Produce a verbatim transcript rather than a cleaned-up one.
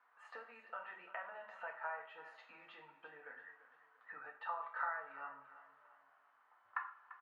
Studied under the eminent psychiatrist Eugen Bleuler, who had taught Carl Jung.